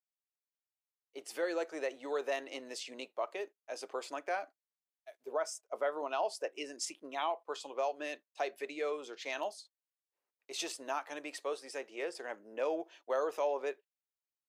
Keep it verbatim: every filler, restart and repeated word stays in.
it's very likely that you're then in this unique bucket as a person like that. The rest of everyone else that isn't seeking out personal development type videos or channels, it's just not going to be exposed to these ideas. They're going to have no wherewithal of it